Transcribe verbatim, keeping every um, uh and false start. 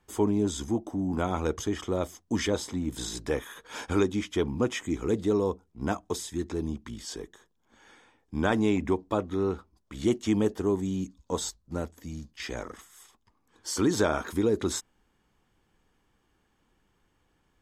Fonie zvuků náhle přešla v úžaslý vzdech. Hlediště mlčky hledělo na osvětlený písek. Na něj dopadl pětimetrový ostnatý červ. Slizák vylétl